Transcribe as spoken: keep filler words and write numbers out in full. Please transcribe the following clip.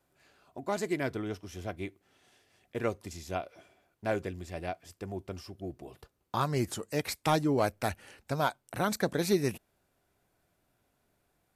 Onkohan sekin näytellyt joskus jossakin erottisissa näytelmissä ja sitten muuttanut sukupuolta? Amitsu, eikö tajua, että tämä Ranskan presidentti